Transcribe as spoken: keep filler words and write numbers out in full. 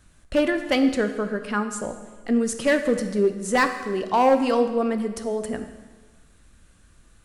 Peter thanked her for her counsel and was careful to do exactly all the old woman had told him.